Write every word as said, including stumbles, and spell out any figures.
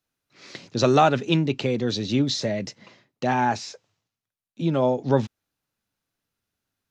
there's a lot of indicators, as you said, that, you know,